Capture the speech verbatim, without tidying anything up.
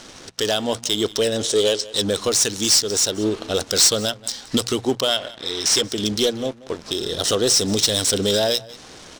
Esperamos que ellos puedan entregar el mejor servicio de salud a las personas. Nos preocupa eh, siempre el invierno porque aflorecen muchas enfermedades